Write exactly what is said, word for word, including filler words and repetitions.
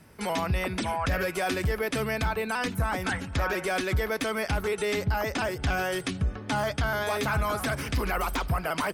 morning. Baby girl, give it to me not the night time. Baby girl, give it to me every day. I, I, I, I, I. What I know, say, you never stop on the mic.